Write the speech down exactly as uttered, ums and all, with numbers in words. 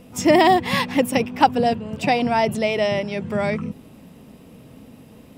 It's like a couple of train rides later and you're broke.